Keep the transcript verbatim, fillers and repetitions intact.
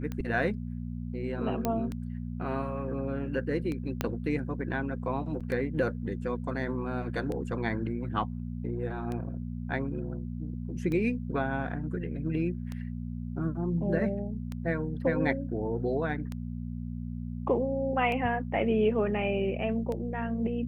việc gì đấy. Thì um, dạ vâng. uh, đợt đấy thì Tổng công ty Hàng không Việt Nam đã có một cái đợt để cho con em uh, cán bộ trong ngành đi học. Thì uh, anh cũng suy nghĩ và anh quyết định anh đi. Uh, đấy theo theo cũng... ngạch của bố anh. Cũng may ha, tại vì hồi này em cũng đang đi